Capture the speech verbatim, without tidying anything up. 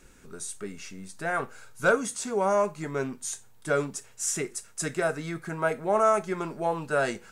the species down. Those two arguments don't sit together. You can make one argument one day